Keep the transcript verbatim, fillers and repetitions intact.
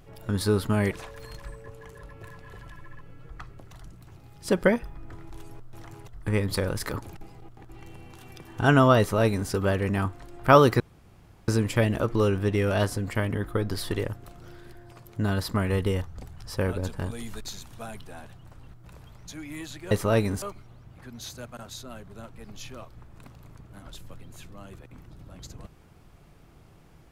I'm so smart. What's up, bro? Okay, I'm sorry, let's go. I don't know why it's lagging so bad right now. Probably because I'm trying to upload a video as I'm trying to record this video. Not a smart idea. Sorry about that. This is Baghdad. Two years ago, it's lagging. You couldn't step outside without getting shot. Now it's fucking thriving, thanks to us.